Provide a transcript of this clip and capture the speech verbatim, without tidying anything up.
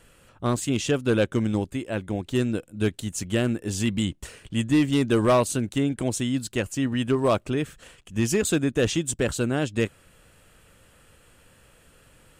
ancien chef de la communauté algonquine de Kitigan-Zibi. L'idée vient de Ralston King, conseiller du quartier Rideau-Rockcliffe, qui désire se détacher du personnage d'Eric